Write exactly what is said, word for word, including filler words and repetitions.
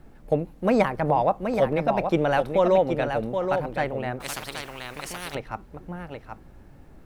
ผมไม่อยากจะบอกว่าไม่อยากนี่ก็ไปกินมาแล้วทั่วโลกเหมือนกันผมประทับใจโรงแรมเลยครับมากๆเลยครับ